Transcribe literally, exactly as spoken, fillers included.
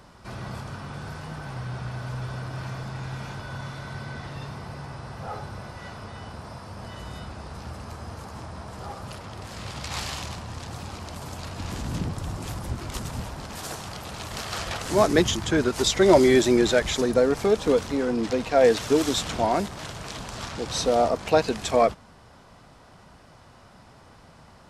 I might mention too that the string I'm using is actually, they refer to it here in V K as builder's twine. It's uh, a plaited type